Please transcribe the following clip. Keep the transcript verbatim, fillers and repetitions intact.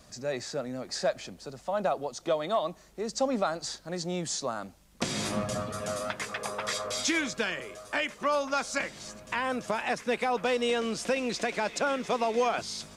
Today is certainly no exception. So to find out what's going on, here's Tommy Vance and his News Slam. Tuesday, April the sixth. And for ethnic Albanians, things take a turn for the worse